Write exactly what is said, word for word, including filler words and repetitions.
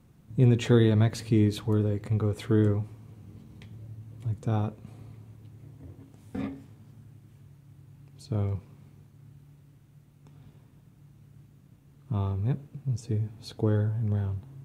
in the Cherry M X keys where they can go through like that. So, um, yep, let's see, square and round.